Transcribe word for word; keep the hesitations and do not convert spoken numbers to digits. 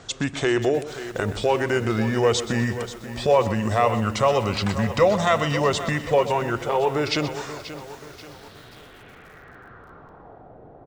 U S B cable and plug it into the U S B plug that you have on your television. If you don't have a U S B plug on your television,